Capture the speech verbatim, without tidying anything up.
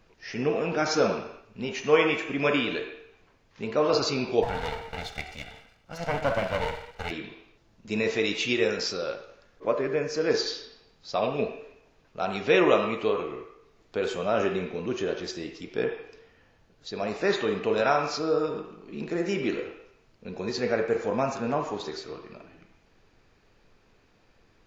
Și nu încasăm, nici noi, nici primăriile, din cauza să simt copilul respectiv. Asta e realitatea în care trăim. Din nefericire însă, poate e de înțeles sau nu, la nivelul anumitor personaje din conducerea acestei echipe, se manifestă o intoleranță incredibilă, în condițiile în care performanțele n-au fost extraordinare.